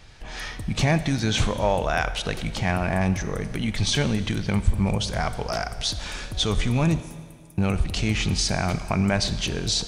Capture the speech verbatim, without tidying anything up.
You can't do this for all apps like you can on Android, but you can certainly do them for most Apple apps. So if you want a notification sound on messages